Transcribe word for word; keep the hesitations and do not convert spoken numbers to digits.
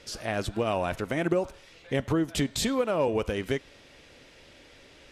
as well after Vanderbilt improved to two and oh with a victory.